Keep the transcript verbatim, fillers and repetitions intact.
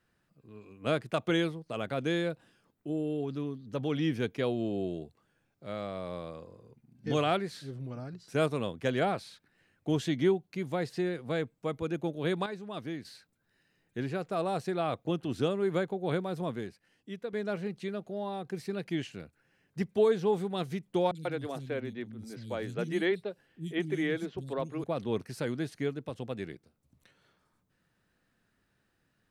né, que está preso, está na cadeia. O do, da Bolívia, que é o uh, Morales. Evo Morales. Certo ou não? Que, aliás, conseguiu que vai, ser, vai, vai poder concorrer mais uma vez. Ele já está lá, sei lá, quantos anos e vai concorrer mais uma vez. E também na Argentina com a Cristina Kirchner. Depois houve uma vitória de uma série de nesse país da direita, entre eles o próprio Equador, que saiu da esquerda e passou para a direita.